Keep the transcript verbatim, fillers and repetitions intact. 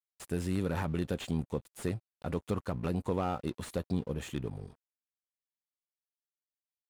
Stezí v rehabilitačním kotci a doktorka Blenková i ostatní odešli domů.